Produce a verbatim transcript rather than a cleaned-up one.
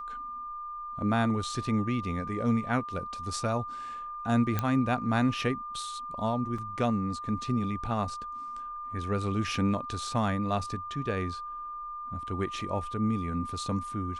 A man was sitting reading at the only outlet to the cell, and behind that man shapes armed with guns continually passed. His resolution not to sign lasted two days, after which he offered a million for some food.